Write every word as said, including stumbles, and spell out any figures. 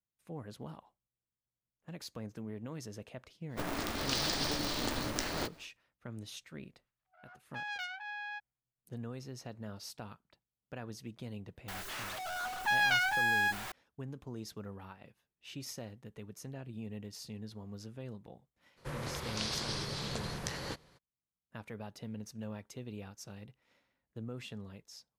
Four as well. That explains the weird noises I kept hearing and the approach from the street at the front. The noises had now stopped, but I was beginning to panic. I asked the lady when the police would arrive. She said that they would send out a unit as soon as one was available. And was staying After about ten minutes of no activity outside, the motion lights